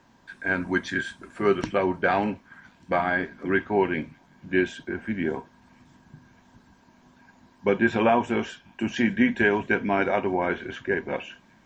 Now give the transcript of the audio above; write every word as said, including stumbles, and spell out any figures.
and which is further slowed down by recording this uh, video. But this allows us to see details that might otherwise escape us.